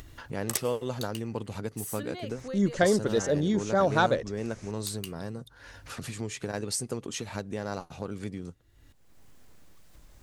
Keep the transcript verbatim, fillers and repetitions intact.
يعني ان شاء الله احنا عاملين برضو حاجات مفاجأة كده. You came for this and you shall have it. بما انك منظم معانا فمفيش مشكلة عادي، بس انت ما تقولش لحد يعني على حوار الفيديو ده.